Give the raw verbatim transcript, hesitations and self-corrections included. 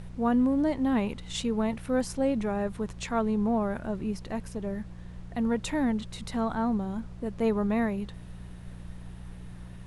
One moonlit night she went for a sleigh drive with Charlie Moore of East Exeter, and returned to tell Alma that they were married.